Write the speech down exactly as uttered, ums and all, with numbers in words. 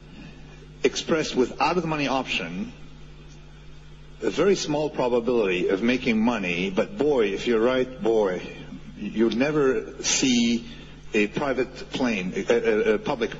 expressed with out-of-the-money option, a very small probability of making money, but boy, if you're right, boy, you'll never see a private plane, a, a, a public